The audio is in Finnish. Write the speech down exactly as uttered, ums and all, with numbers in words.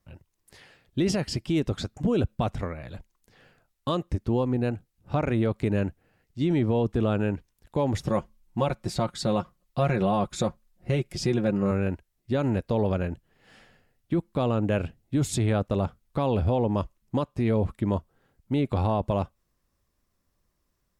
Lisäksi kiitokset muille patroneille. Antti Tuominen, Harri Jokinen, Jimi Voutilainen, Komstro, Martti Saksala, Ari Laakso, Heikki Silvennoinen, Janne Tolvanen, Jukka Alander, Jussi Hiatala, Kalle Holma, Matti Jouhkimo, Miiko Haapala,